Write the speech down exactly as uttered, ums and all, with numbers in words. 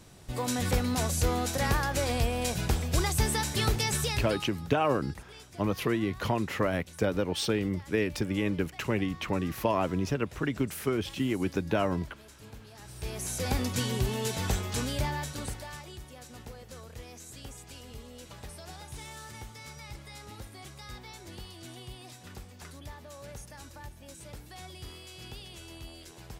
Coach of Durham on a three-year contract uh, that'll see him there to the end of twenty twenty-five, and he's had a pretty good first year with the Durham.